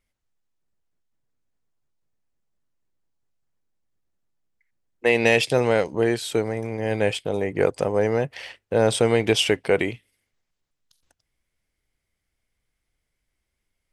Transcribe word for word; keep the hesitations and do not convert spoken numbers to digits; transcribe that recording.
नहीं, नेशनल में वही स्विमिंग, नेशनल नहीं गया था भाई मैं, स्विमिंग डिस्ट्रिक्ट करी।